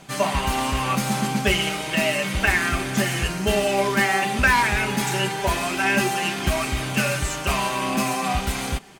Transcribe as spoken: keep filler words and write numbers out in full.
Far Finlay mountain, moor and mountain, following yonder star.